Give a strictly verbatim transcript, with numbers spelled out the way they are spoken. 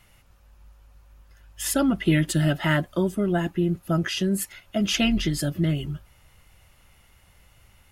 Some appear to have had overlapping functions and changes of name.